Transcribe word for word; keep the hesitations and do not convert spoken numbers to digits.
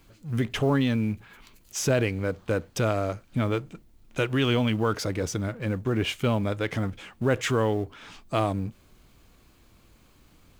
Victorian setting that that uh, you know that that really only works, I guess, in a in a British film. That that kind of retro. Um,